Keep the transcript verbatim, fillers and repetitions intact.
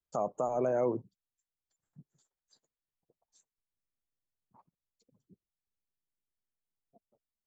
صعبتها عليا قوي.